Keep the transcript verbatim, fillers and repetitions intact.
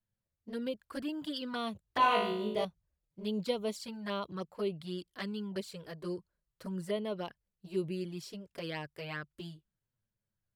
ꯅꯨꯃꯤꯠ ꯈꯨꯗꯤꯡꯒꯤ ꯏꯃꯥ ꯇꯥꯔꯤꯉꯩꯗ ꯅꯤꯡꯖꯕꯁꯤꯡꯅ ꯃꯈꯣꯏꯒꯤ ꯑꯅꯤꯡꯕꯁꯤꯡ ꯑꯗꯨ ꯊꯨꯡꯖꯅꯕ ꯌꯨꯕꯤ ꯂꯤꯁꯤꯡ ꯀꯌꯥ ꯀꯌꯥ ꯄꯤ꯫